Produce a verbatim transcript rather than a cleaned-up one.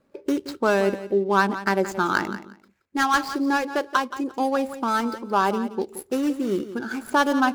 each word one at a time. Now I should note that I didn't always find writing books easy. When I started my